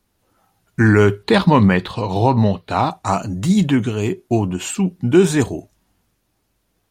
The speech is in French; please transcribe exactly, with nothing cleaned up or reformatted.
Le thermomètre remonta à dix degrés au-dessous de zéro.